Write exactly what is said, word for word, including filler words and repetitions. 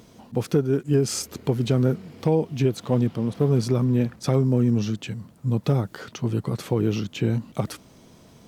Bo wtedy jest powiedziane, to dziecko niepełnosprawne jest dla mnie całym moim życiem. No tak, człowieku, a twoje życie, a